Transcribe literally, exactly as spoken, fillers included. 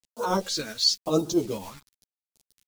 access unto God